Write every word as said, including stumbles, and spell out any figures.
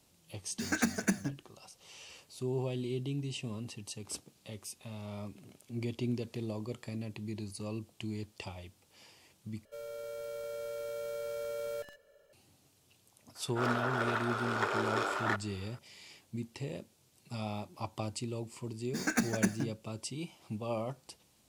extensions in that class. So while adding these ones, it's exp ex uh, getting that a logger cannot be resolved to a type. Be so now we are using the log four j with a uh, Apache log four j, O R G Apache, but